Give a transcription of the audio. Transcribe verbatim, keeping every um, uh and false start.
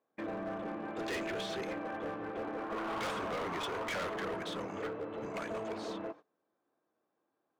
The Dangerous Sea. Gothenburg is a character of its own in my novels.